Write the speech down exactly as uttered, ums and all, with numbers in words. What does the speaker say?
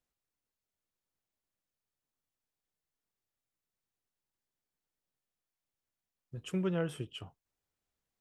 네, 충분히 할 수 있죠.